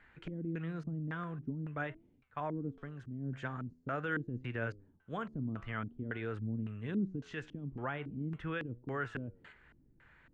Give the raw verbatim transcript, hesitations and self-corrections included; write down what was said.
K R D O Newsline now joined by Colorado Springs Mayor John Suthers, as he does once a month here on K R D O's Morning News. Let's just jump right into it. Of course, uh,